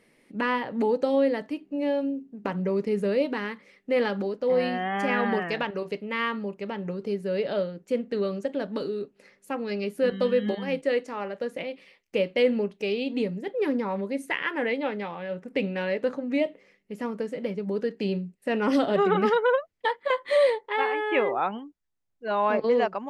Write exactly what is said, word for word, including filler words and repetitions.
Ba bố tôi là thích um, bản đồ thế giới ấy bà, nên là bố tôi treo một cái À, bản đồ Việt Nam, một cái bản đồ thế giới ở trên tường rất là bự. Xong rồi ngày xưa tôi với bố hay ừm, chơi trò là tôi sẽ kể tên một cái điểm rất nhỏ nhỏ, một cái xã nào đấy nhỏ nhỏ ở cái tỉnh nào đấy tôi không biết, thế xong rồi tôi sẽ để cho bố tôi tìm xem nó ở tỉnh nào. vãi À, chưởng. Rồi, bây giờ ồ, có một